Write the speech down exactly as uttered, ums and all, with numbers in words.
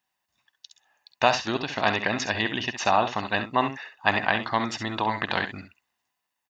Das würde für eine ganz erhebliche Zahl von Rentnern eine Einkommensminderung bedeuten.